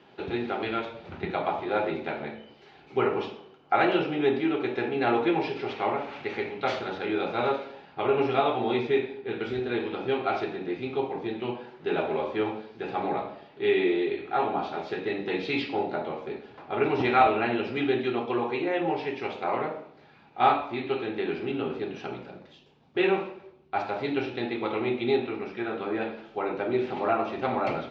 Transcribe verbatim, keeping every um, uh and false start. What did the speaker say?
de treinta megas de capacidad de internet. Bueno, pues al año dos mil veintiuno, que termina lo que hemos hecho hasta ahora, de ejecutarse las ayudas dadas, habremos llegado, como dice el presidente de la Diputación, al setenta y cinco por ciento de la población de Zamora. Eh, algo más, al setenta y seis coma catorce. Habremos llegado en el año dos mil veintiuno, con lo que ya hemos hecho hasta ahora, a ciento treinta y dos mil novecientos habitantes. Pero hasta ciento setenta y cuatro mil quinientos nos quedan todavía cuarenta mil zamoranos y zamoranas